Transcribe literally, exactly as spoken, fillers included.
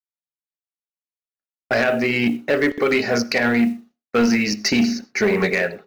I had the everybody has Gary Buzzy's teeth dream again.